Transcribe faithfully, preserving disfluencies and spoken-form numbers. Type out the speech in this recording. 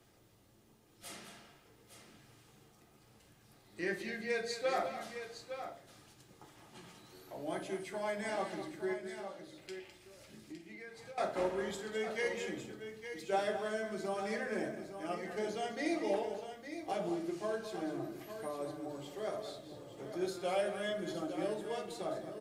If you get stuck, if you get stuck, I want you to try now because it creates. If you get stuck over Easter vacation, this diagram is on the internet. Now, because I'm evil, I move the parts around to cause more stress. But this diagram is on Gil's website.